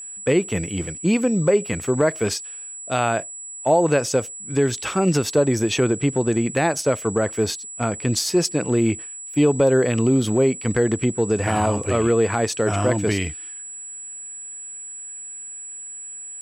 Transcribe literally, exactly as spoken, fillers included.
bacon, even, even bacon for breakfast. Uh, all of that stuff. There's tons of studies that show that people that eat that stuff for breakfast uh, consistently feel better and lose weight compared to people that have a really high starch I'll breakfast. Be.